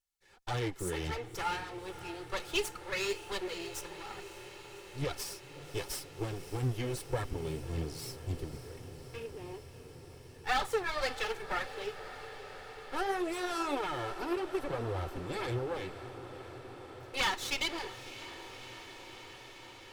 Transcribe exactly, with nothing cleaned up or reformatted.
I agree. Like, I'm done with you, but he's great when they use him well. Yes, yes. When when used properly, he is he can be great. Mm-hmm. I also really like Jennifer Barkley. Oh yeah, I don't think about her often. Yeah, you're right. Yeah, she didn't.